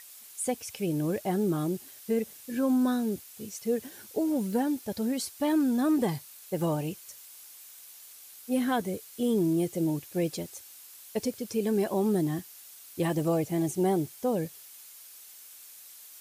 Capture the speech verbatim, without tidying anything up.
Sex kvinnor, en man. Hur romantiskt, hur oväntat och hur spännande det varit. Jag hade inget emot Bridget. Jag tyckte till och med om henne. Jag hade varit hennes mentor.